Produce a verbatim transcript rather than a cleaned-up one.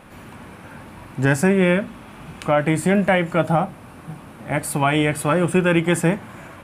जैसे ये Cartesian type का था एक्स वाई एक्स वाई, उसी तरीके से